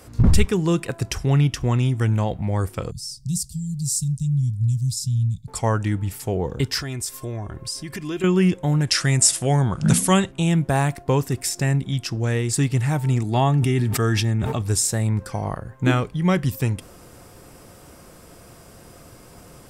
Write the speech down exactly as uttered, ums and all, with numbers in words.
Take a look at the twenty twenty Renault Morphos. This car does something you've never seen a car do before. It transforms. You could literally own a transformer. The front and back both extend each way, so you can have an elongated version of the same car. Now, you might be thinking,